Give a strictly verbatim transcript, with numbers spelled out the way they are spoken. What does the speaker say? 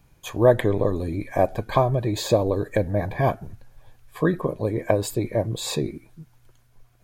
regularly at the Comedy Cellar in Manhattan, frequently as the emcee.